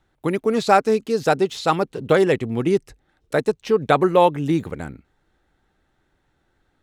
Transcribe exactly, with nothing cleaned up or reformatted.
کُنہِ کُنہِ ساتہٕ ہیٚکہِ زدٕچ سمت دۄیہِ لٹہِ مُڑِتھ، تتیٚتھ چھُ ڈبل ڈاگ لیگ ونان۔